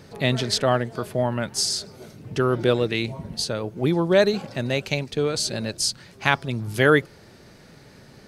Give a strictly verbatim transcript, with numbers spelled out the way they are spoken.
Engine starting performance, durability. So we were ready and they came to us, and it's happening very